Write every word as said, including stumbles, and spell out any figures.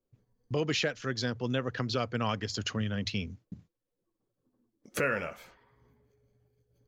Bo Bichette, for example, never comes up in August of twenty nineteen. Fair enough.